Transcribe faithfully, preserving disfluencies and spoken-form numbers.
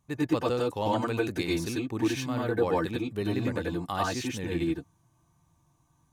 രണ്ടായിരത്തി പത്ത് കോമൺവെൽത്ത് ഗെയിംസിൽ പുരുഷന്മാരുടെ ബോൾട്ടിൽ വെള്ളി മെഡലും ആശിഷ് നേടിയിരുന്നു.